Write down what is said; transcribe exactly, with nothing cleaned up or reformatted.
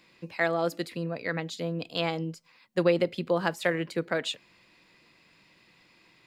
parallels between what you're mentioning and the way that people have started to approach